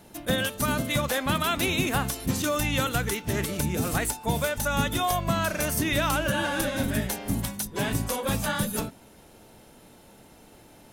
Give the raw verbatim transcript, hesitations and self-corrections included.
El patio de mamá mía se oía la gritería, la escobeta yo marcial. La escobeta yo